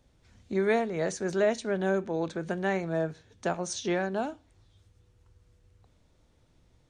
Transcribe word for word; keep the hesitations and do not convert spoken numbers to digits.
Eurelius was later ennobled with the name of Dahlstjerna.